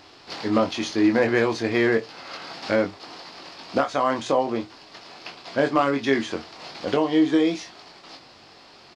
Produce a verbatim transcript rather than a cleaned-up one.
in Manchester. You may be able to hear it. Um, that's how I'm solving. There's my reducer. I don't use these.